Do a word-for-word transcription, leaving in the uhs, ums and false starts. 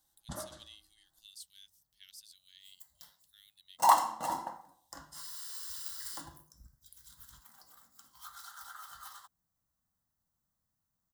when somebody who you're close with passes away, you're prone to make